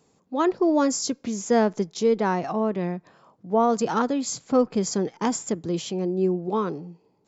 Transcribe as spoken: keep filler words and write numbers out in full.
One who wants to preserve the Jedi Order while the other is focused on establishing a new one.